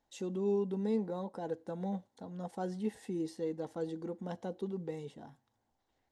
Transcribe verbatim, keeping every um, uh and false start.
Show do, do Mengão, cara. Tamo, tamo na fase difícil aí, da fase de grupo, mas tá tudo bem já.